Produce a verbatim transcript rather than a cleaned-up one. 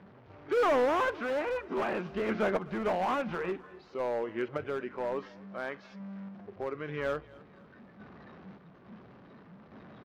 Do the laundry? Playing this game so I can do the laundry. So, here's my dirty clothes. Thanks. We'll put them in here.